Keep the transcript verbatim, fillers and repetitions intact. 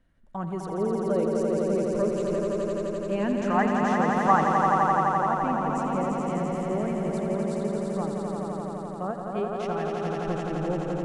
On his old legs as they approached him, and tried to show fight, dropping his head and throwing his horns to the front. But a child had pushed him over.